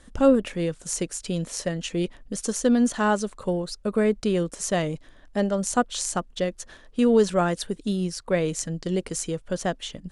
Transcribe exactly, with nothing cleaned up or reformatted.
poetry of the sixteenth century, Mister Symonds has, of course, a great deal to say, and on such subjects he always writes with ease, grace, and delicacy of perception.